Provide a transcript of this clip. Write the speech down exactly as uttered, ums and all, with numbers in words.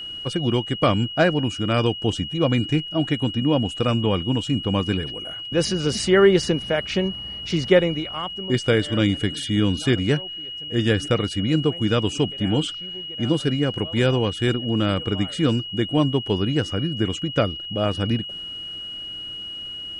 Aseguró que P A M ha evolucionado positivamente, aunque continúa mostrando algunos síntomas del ébola. Esta es una infección seria. Ella está recibiendo cuidados óptimos y no sería apropiado hacer una predicción de cuándo podría salir del hospital. Va a salir